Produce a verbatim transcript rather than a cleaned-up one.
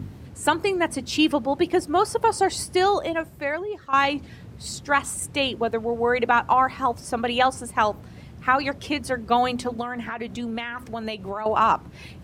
something that's achievable, because most of us are still in a fairly high stress state, whether we're worried about our health, somebody else's health, how your kids are going to learn how to do math when they grow up.